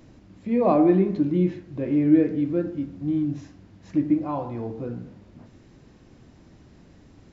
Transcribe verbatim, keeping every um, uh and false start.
few are willing to leave the area even it means sleeping out in the open